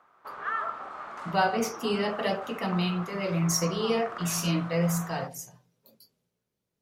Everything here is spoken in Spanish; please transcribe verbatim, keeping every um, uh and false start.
Va vestida prácticamente de lencería y siempre descalza.